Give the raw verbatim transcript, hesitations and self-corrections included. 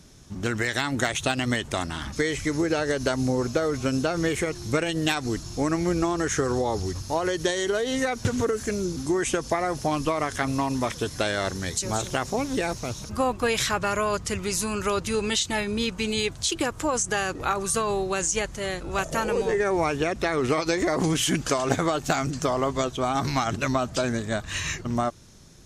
دلبیغم گشتن نمیتونه. پیش که بود اگر در مرده و زنده میشد برنج نبود، اونمون نان و شوروا بود. حال دیلایی گفت برو که گوشت پلو پانزده رقم نان وقت تیار میکنه. مصرفات زیاده است. گاهی خبرات تلویزیون رادیو میشنوی میبینی چی گپاست در اوضاع و وضعیت وطن ما؟ دیگه وضعیت اوضاع دیگه وسون طالب هستم طالب هست و هم مردم هستن دیگه.